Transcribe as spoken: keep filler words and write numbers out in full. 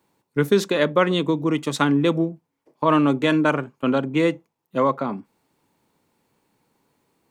Rufisque e Bargny ko guri cosaan Lebu hono no Gendar to ndar géej e Ouakam.